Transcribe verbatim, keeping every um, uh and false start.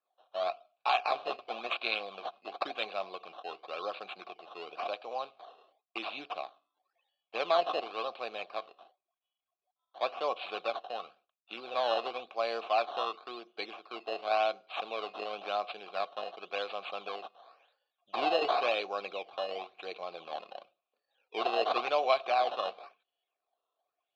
Uh, I, I think in this game, there's two things I'm looking forward to. I referenced Nico before. The second one is Utah. Their mindset is we're going to play man coverage. Clark Phillips is their best corner. He was an all-everything player, five-star recruit, biggest recruit they've had, similar to Jalen Johnson, who's now playing for the Bears on Sundays. Do they say we're going to go play Drake London man-to-man? Or do they say, you know what, guys, like,